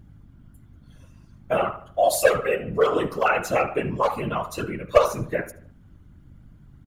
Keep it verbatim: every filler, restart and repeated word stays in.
And I've also been really glad to have been lucky enough to be the person who gets